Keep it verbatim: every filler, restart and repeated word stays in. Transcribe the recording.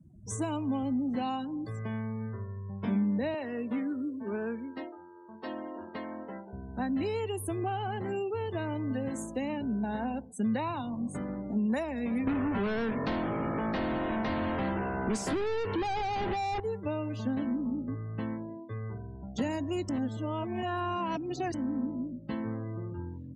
someone's arms, and there you were. I needed someone who would understand my ups and downs, and there you were. Your sweet love and devotion gently touched on me, I'm certain.